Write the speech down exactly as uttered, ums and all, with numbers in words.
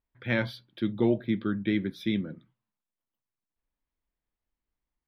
pass to goalkeeper David Seaman.